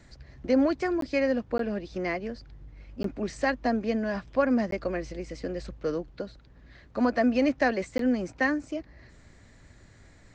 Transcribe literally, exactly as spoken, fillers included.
de muchas mujeres de los pueblos originarios, impulsar también nuevas formas de comercialización de sus productos, como también establecer una instancia